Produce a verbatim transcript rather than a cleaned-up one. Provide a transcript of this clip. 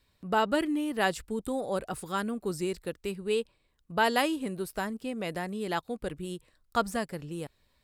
بابر نے راجپوتوں اور افغانوں کو زیر کرتے ہوئے بالائی ہندوستان کے میدانی علاقوں پر بھی قبضہ کر لیا۔